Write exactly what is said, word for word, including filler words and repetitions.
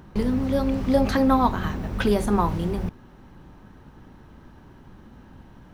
เรื่องเรื่องเรื่องข้างนอกอะค่ะแบบเคลียร์สมองนิดนึง